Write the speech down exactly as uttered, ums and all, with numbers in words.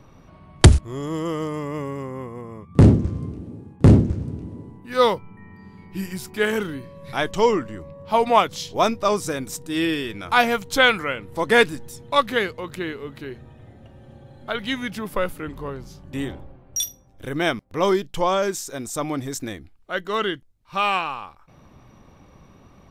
Yo, he is scary. I told you. How much? One thousand steen. I have ten rand. Forget it. Okay, okay, okay. I'll give you two five rand coins. Deal. Remember, blow it twice and summon his name. I got it. Ha!